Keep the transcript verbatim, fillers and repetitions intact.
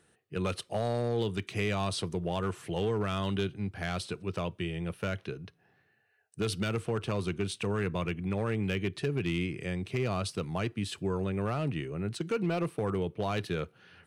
It lets all of the chaos of the water flow around it and past it without being affected. This metaphor tells a good story about ignoring negativity and chaos that might be swirling around you. And it's a good metaphor to apply to